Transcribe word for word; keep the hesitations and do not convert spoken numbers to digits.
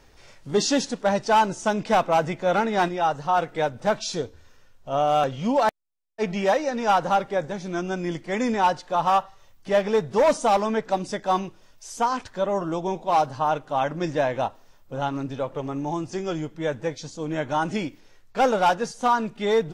विशिष्ट पहचान संख्या प्राधिकरण यानी आधार के अध्यक्ष यूआईडीआई यानी आधार के अध्यक्ष नंदन नीलकेणी ने आज कहा कि अगले दो सालों में कम से कम साठ करोड़ लोगों को आधार कार्ड मिल जाएगा। प्रधानमंत्री डॉक्टर मनमोहन सिंह और यूपीए अध्यक्ष सोनिया गांधी कल राजस्थान के